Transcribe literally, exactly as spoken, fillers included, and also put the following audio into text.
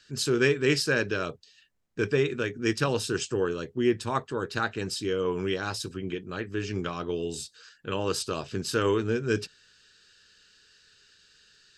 And so they they said uh, that they like they tell us their story. Like, we had talked to our T A C N C O and we asked if we can get night vision goggles and all this stuff. And so the, the